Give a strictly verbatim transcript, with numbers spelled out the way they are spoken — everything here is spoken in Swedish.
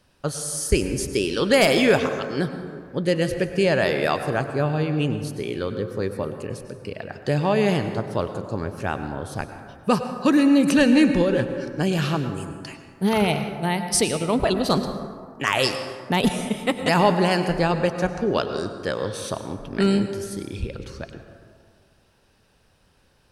sin stil, och det är ju han. Och det respekterar ju jag, för att jag har ju min stil och det får ju folk respektera. Det har ju hänt att folk har kommit fram och sagt: va, har du ingen klänning på det? Nej, jag hann inte. Nej, nej. Ser du dem själv och sånt? Nej. Nej. Det har väl hänt att jag har bättrat på lite och sånt, men mm. inte se helt själv.